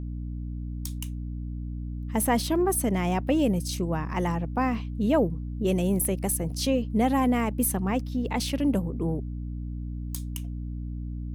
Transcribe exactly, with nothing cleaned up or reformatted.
Hasashen masana ya bayyana cewa a Laraba yau yanayin zai kasance na rana bisa maki ashirin da hudu.